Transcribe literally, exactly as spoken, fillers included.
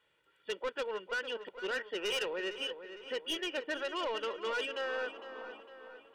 se encuentra con un daño estructural severo, es decir, se tiene que hacer de nuevo, no, no hay una